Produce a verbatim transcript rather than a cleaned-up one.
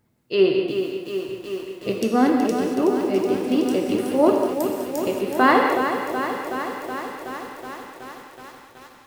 eight, eighty-one, eighty-two, eighty-three, eighty-four, eighty-five,